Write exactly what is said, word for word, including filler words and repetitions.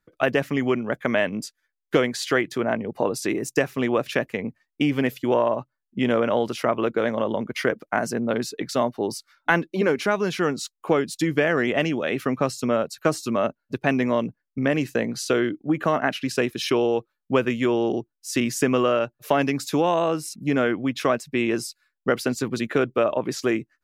I definitely wouldn't recommend going straight to an annual policy. It's definitely worth checking, even if you are, you know, an older traveler going on a longer trip, as in those examples. And, you know, travel insurance quotes do vary anyway from customer to customer, depending on many things. So we can't actually say for sure whether you'll see similar findings to ours. You know, we tried to be as representative as we could, but obviously